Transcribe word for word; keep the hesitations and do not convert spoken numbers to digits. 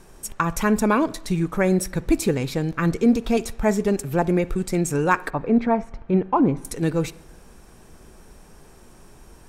are tantamount to Ukraine's capitulation and indicate President Vladimir Putin's lack of interest in honest negotiations.